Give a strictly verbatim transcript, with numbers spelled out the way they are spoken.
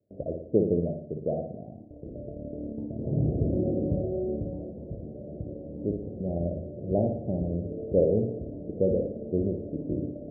I still pretty much the job now. This is my last time show together with the